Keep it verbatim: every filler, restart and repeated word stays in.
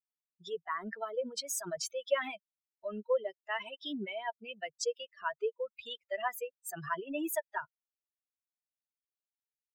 ये बैंक वाले मुझे समझते क्या हैं? उनको लगता है कि मैं अपने बच्चे के खाते को ठीक तरह से संभाल ही नहीं सकता।